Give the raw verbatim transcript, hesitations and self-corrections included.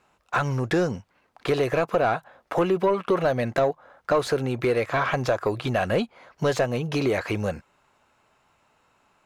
आं नुदों गेलेग्राफोरा भलिबल टुर्नामेन्टआव गावसोरनि बेरेखा हान्जाखौ गिनानै मोजाङै गेलेयाखैमोन।